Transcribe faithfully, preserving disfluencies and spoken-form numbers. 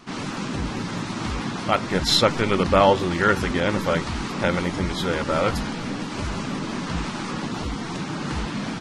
not get sucked into the bowels of the earth again if I have anything to say about it.